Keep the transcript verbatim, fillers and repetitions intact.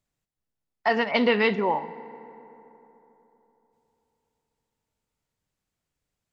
As an individual.